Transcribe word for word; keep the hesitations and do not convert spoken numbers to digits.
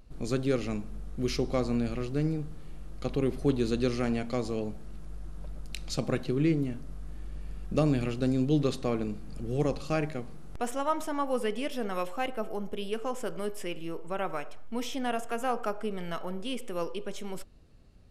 Задержан вышеуказанный гражданин, который в ходе задержания оказывал сопротивление. Данный гражданин был доставлен в город Харьков. По словам самого задержанного, в Харьков он приехал с одной целью – воровать. Мужчина рассказал, как именно он действовал и почему